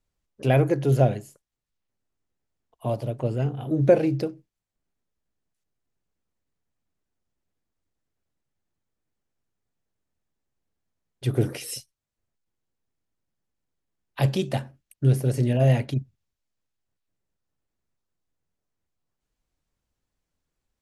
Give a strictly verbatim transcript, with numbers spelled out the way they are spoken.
Claro que tú sabes. Otra cosa, un perrito. Yo creo que sí. Akita, Nuestra Señora de Akita.